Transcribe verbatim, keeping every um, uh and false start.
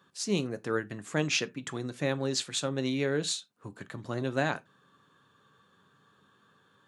seeing that there had been friendship between the families for so many years. Who could complain of that?